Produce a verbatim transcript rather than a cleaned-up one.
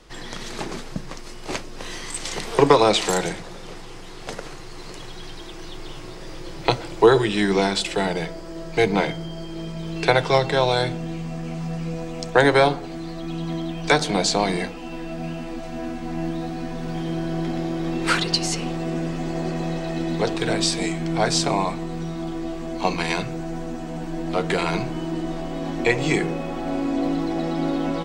What about last Friday? Huh? Where were you last Friday? Midnight. ten o'clock L A? Ring a bell? That's when I saw you. What did you see? What did I see? I saw a man, a gun, and you.